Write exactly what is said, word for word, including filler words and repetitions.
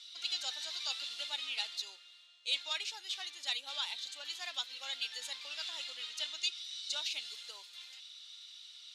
থেকে যথাযথ তথ্য দিতে পারেনি রাজ্য। এরপরই সন্দেশখালীতে জারি হওয়া একশো চুয়াল্লিশ ধারা বাতিল করার নির্দেশ দেন কলকাতা হাইকোর্টের বিচারপতি যশ সেনগুপ্ত।